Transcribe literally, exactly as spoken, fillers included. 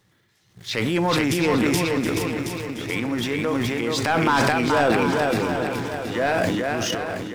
Seguimos diciendo, seguimos diciendo que está maquillado. Ya, ya, ya.